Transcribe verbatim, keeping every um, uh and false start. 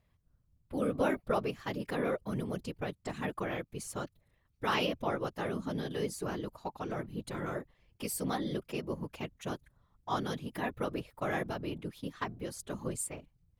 পূৰ্বৰ প্ৰৱেশাধিকাৰৰ অনুমতি প্ৰত্যাহাৰ কৰাৰ পিছত প্ৰায়ে পৰ্বতাৰোহণলৈ যোৱা লোকসকলৰ ভিতৰৰ কিছুমান লোকে বহু ক্ষেত্ৰত অনধিকাৰ প্ৰৱেশ কৰাৰ বাবে দোষী সাব্যস্ত হৈছে।